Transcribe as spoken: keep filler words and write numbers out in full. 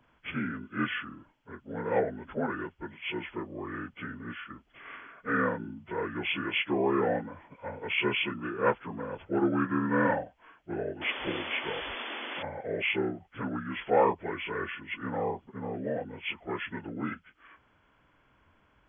eighteen issue. It went out on the twentieth, but it says February eighteenth issue. And uh, you'll see a story on uh, assessing the aftermath. What do we do now with all this cold stuff? Uh, also, can we use fireplace ashes in our in our lawn? That's the question of the week.